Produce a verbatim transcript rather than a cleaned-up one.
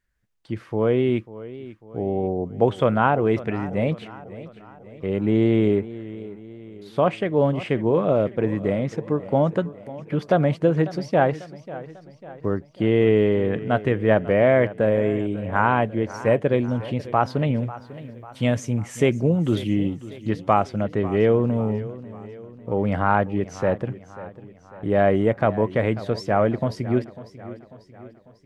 que foi o Bolsonaro, o ex-presidente. Ele só chegou onde chegou a presidência por conta justamente das redes sociais. Porque na T V aberta e em rádio, etcétera, ele não tinha espaço nenhum. Tinha, assim, segundos de, de espaço na T V ou, no, ou em rádio, etcétera. E aí acabou que a rede social ele conseguiu